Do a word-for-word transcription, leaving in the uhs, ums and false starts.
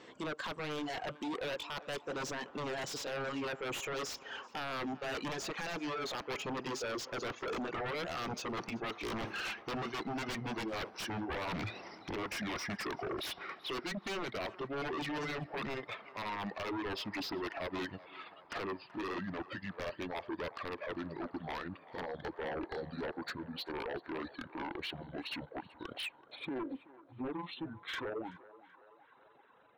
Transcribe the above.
you know, covering a, a beat or a topic that isn't, you know, necessarily your first choice. Um, but, you know, to kind of view those opportunities as, as a foot in the door um, to maybe working and maybe moving up to, um, you know, to your future goals. So I think being adaptable is really important. Um, I would also just say, like, having kind of, uh, you know, piggybacking off of that, kind of having an open mind um, about um, the opportunities that are out there, I think are, are some of the most important things. So, what are some challenges?